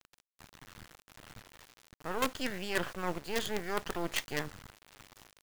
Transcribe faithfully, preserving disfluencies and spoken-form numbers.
Руки вверх, но где живет ручки?